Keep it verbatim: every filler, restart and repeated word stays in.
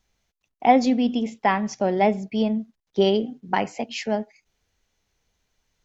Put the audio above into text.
L G B T stands for lesbian, gay, bisexual.